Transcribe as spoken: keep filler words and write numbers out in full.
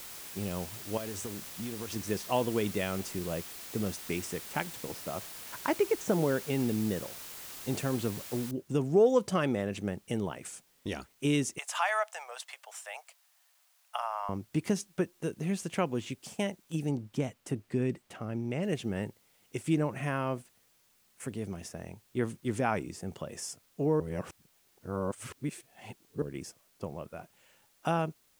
you know, why does the universe exist, all the way down to like the most basic tactical stuff. I think it's somewhere in the middle in terms of the role of time management in life. Yeah. Is it's higher up than most people think. Um, because, but the, here's the trouble is you can't even get to good time management if you don't have, forgive my saying, your your values in place, or or priorities. Don't love that. Um,